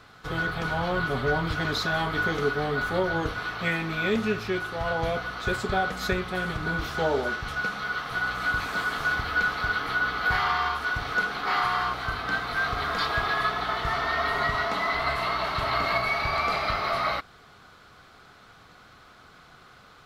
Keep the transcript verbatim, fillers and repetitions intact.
It's going to come on, the horn is going to sound because we're going forward, and the engine should throttle up just about at the same time it moves forward.